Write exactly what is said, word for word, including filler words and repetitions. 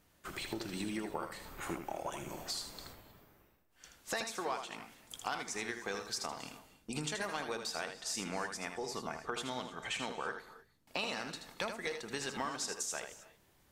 for people to view your work from all angles. Thanks for watching. I'm Xavier Coelho Castelni. You can check out my website to see more examples of my personal and professional work, and don't forget to visit Marmoset's site.